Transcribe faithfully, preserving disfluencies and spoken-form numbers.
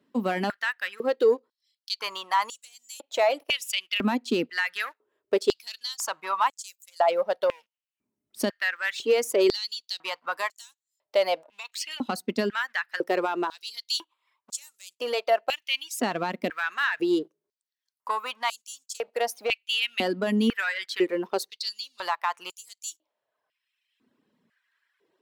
વર્ણવતા કહ્યું હતું કે તેની નાની બહેનને ચાઇલ્ડ કેર સેન્ટરમાં ચેપ લાગ્યો, પછી ઘરના સભ્યોમાં ચેપ ફેલાયો હતો. સત્તર વર્ષીય શૈલાની તબિયત બગડતા તેને બોક્સહિલ હોસ્પિટલમાં દાખલ કરવામાં આવી હતી, જ્યાં વેન્ટિલેટર પર તેની સારવાર કરવામાં આવી. કોવિડ નાઇન્ટીન ચેપગ્રસ્ત વ્યક્તિએ મેલબર્નની રોયલ ચિલ્ડ્રન હોસ્પિટલની મુલાકાત લીધી હતી